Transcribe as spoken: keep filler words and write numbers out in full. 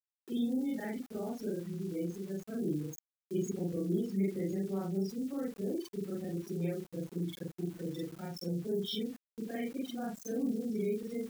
e unidade próxima das vivências das famílias. Esse compromisso representa um avanço importante para o fortalecimento das políticas públicas de educação infantil e para a efetivação de um direito